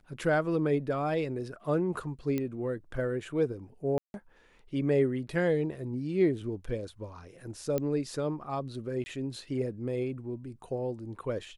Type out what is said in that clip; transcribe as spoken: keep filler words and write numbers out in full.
A traveler may die and his uncompleted work perish with him, or he may return and years will pass by, and suddenly some observations he had made will be called in question.